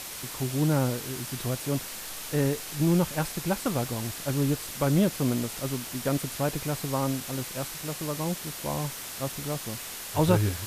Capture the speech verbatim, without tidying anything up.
Corona-Situation äh, nur noch erste Klasse-Waggons. Also jetzt bei mir zumindest. Also die ganze zweite Klasse waren alles erste Klasse-Waggons, das war erste Klasse. Außer,